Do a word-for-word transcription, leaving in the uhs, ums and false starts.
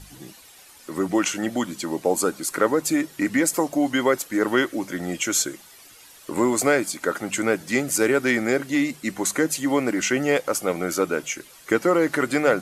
Вы больше не будете выползать из кровати и без толку убивать первые утренние часы. Вы узнаете, как начинать день с заряда энергии и пускать его на решение основной задачи, которая кардинально